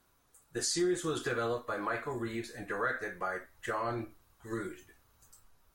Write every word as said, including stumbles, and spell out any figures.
The series was developed by Michael Reaves and directed by Jon Greude.